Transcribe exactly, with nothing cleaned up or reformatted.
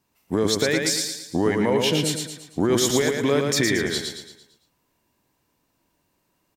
Real stakes, real emotions, real sweat, blood, and tears.